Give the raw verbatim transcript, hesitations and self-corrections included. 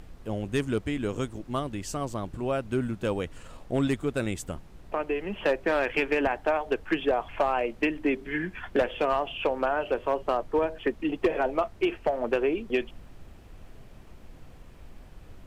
ont développé le regroupement des sans-emploi de l'Outaouais. On l'écoute à l'instant. La pandémie, ça a été un révélateur de plusieurs failles. Dès le début, l'assurance chômage, l'assurance emploi s'est littéralement effondrée. Il y a du